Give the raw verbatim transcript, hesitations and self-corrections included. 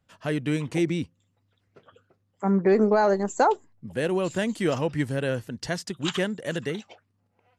How you doing, K B? I'm doing well. And yourself? Very well, thank you. I hope you've had a fantastic weekend and a day.